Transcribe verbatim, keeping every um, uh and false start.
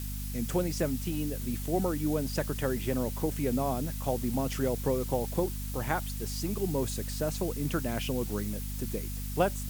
In twenty seventeen, the former U N Secretary-General Kofi Annan called the Montreal Protocol, quote, perhaps the single most successful international agreement to date. Let's